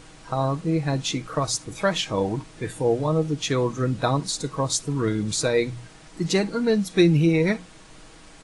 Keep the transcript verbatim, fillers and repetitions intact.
Hardly had she crossed the threshold before one of the children danced across the room, saying, "The gentleman's been here."